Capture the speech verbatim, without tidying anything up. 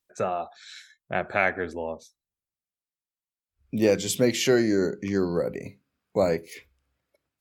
uh, that Packers loss. Yeah, just make sure you're you're ready. Like,